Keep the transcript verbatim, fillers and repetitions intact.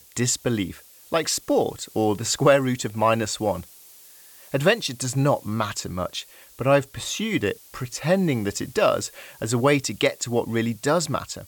disbelief, like sport or the square root of minus one. Adventure does not matter much, but I've pursued it pretending that it does as a way to get to what really does matter.